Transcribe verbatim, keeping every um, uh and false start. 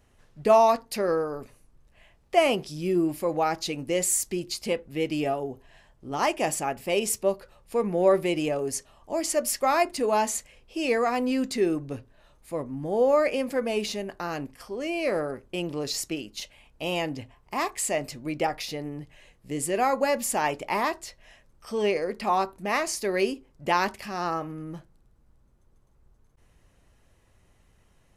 Daughter. Thank you for watching this speech tip video. Like us on Facebook for more videos or subscribe to us here on YouTube. For more information on clear English speech and accent reduction, visit our website at clear talk mastery dot com.